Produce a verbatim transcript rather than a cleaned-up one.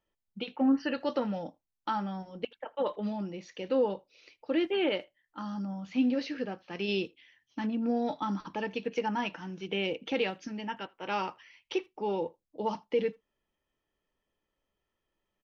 離婚することも、あの、できたとは思うんですけど、これで、あの、専業主婦だったり、何も、あの、働き口がない感じで、キャリアを積んでなかったら、結構終わってる。